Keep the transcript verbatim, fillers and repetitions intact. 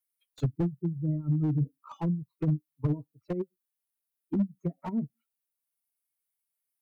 So pieces there are moving at constant velocity. E to F